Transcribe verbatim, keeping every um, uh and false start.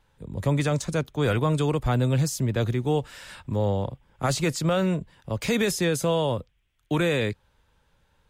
뭐 경기장 찾았고 열광적으로 반응을 했습니다. 그리고 뭐 아시겠지만 케이비에스에서 올해